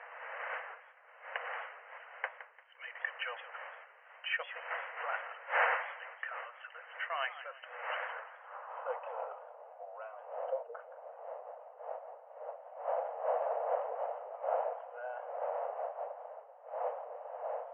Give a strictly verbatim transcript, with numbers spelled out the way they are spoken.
It's made a good job of chopping the flat in colour, so let's try first of all circular or round dock.